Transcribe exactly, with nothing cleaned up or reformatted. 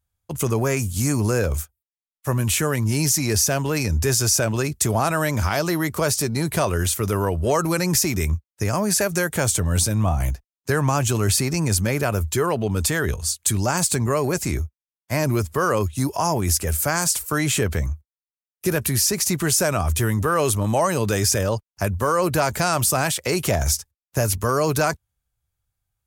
for the way you live. From ensuring easy assembly and disassembly to honoring highly requested new colors for their award-winning seating, they always have their customers in mind. Their modular seating is made out of durable materials to last and grow with you. And with Burrow, you always get fast, free shipping. Get up to sixty percent off during Burrow's Memorial Day sale at burrow dot com slash A cast. That's burrow dot com.